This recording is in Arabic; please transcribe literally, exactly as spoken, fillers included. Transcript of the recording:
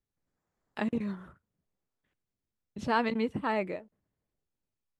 ايوه، مش هعمل مية حاجة.